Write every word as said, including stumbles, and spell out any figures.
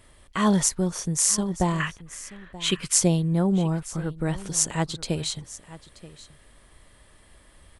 Alice Wilson's so bad. She could say no more for her breathless agitation.